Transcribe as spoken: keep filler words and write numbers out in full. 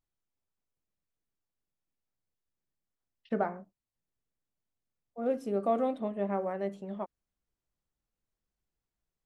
是吧？我有几个高中同学还玩的挺好。